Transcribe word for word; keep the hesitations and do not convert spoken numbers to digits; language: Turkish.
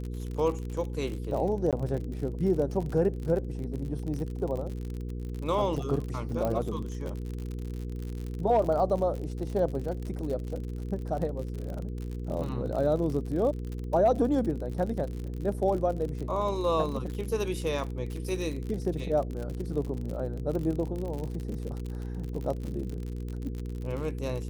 Spor çok tehlikeli. Ya onun da yapacak bir şey yok. Birden çok garip garip bir şekilde videosunu izletti de bana. Ne yani oldu? Garip bir kanka, nasıl oluşuyor? Normal adama işte şey yapacak, tickle yapacak. Kareye basıyor yani. Tamam hmm. böyle ayağını uzatıyor. Ayağı dönüyor birden kendi kendine. Ne foul var ne bir şey. Allah Allah. Kendine. Kimse de bir şey yapmıyor. Kimse de kimse bir şey, şey yapmıyor. Kimse dokunmuyor aynen. Zaten biri dokundu ama şu an. Tokatlı değildi. Evet yani